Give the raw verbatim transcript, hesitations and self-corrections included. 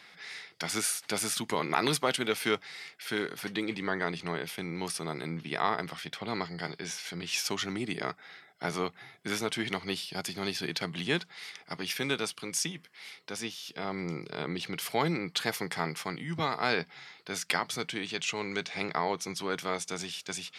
Das ist, das ist super. Und ein anderes Beispiel dafür, für, für Dinge, die man gar nicht neu erfinden muss, sondern in V R einfach viel toller machen kann, ist für mich Social Media. Also es ist natürlich noch nicht, hat sich noch nicht so etabliert, aber ich finde das Prinzip, dass ich ähm, äh, mich mit Freunden treffen kann von überall, das gab es natürlich jetzt schon mit Hangouts und so etwas, dass ich, dass ich